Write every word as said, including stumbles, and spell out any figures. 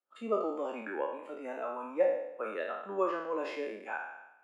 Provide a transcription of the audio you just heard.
خيبة الظهر بوظيفتها الأولية وهي نقل وجمع الأشياء بها.